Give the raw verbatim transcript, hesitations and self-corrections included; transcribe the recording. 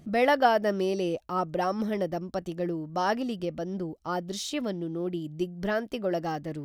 ಬೆಳಗಾದ ಮೇಲೆ ಆ ಬ್ರಾಹ್ಮಣ ದಂಪತಿಗಳು ಬಾಗಿಲಿಗೆ ಬಂದು ಆ ದೃಶ್ಯವನ್ನು ನೋಡಿ ದಿಗ್ಭ್ರಾಂತಿಗೊಳಗಾದರು